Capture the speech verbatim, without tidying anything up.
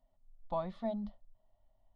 boyfriend,